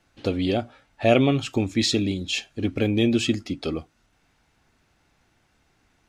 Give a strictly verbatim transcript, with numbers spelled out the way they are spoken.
Tuttavia, Herman sconfisse Lynch, riprendendosi il titolo.